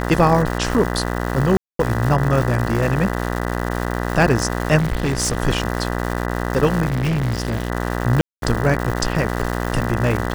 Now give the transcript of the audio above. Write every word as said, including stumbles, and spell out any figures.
If our troops are no more in number than the enemy, that is amply sufficient. That only means that no direct attack can be made.